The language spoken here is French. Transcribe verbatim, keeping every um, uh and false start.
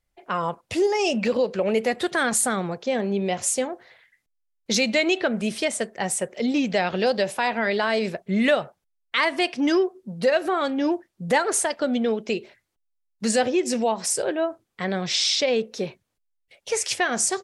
en plein groupe. Là, on était tous ensemble, OK, en immersion. J'ai donné comme défi à cette, à cette leader-là de faire un live là, avec nous, devant nous, dans sa communauté. Vous auriez dû voir ça, là. Elle en shakeait. Qu'est-ce qui fait en sorte